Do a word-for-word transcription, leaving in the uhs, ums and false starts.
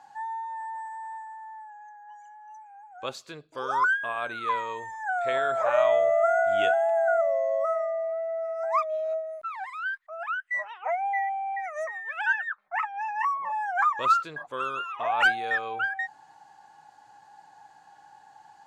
Bustin' Fur Audio, Pear Howl, Yip. Bustin' Fur Audio.